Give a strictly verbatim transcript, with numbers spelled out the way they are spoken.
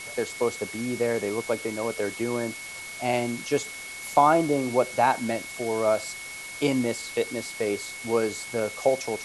they're supposed to be there. They look like they know what they're doing. And just finding what that meant for us in this fitness space was the cultural